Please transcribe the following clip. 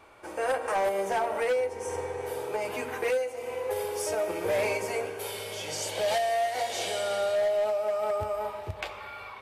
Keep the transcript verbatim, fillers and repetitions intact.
Her eyes outrageous, make you crazy, so amazing, she's special.